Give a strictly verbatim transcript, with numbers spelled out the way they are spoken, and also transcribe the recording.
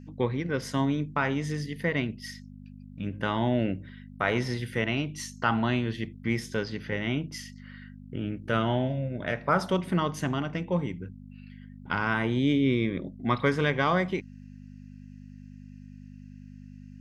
corridas são em países diferentes. Então, países diferentes, tamanhos de pistas diferentes. Então, é quase todo final de semana tem corrida. Aí, uma coisa legal é que